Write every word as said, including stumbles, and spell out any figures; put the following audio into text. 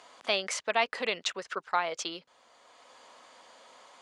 Thanks, but I couldn't with propriety.